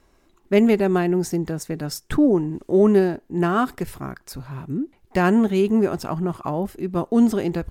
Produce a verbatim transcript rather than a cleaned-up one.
Wenn wir der Meinung sind, dass wir das tun, ohne nachgefragt zu haben, dann regen wir uns auch noch auf über unsere Interpretation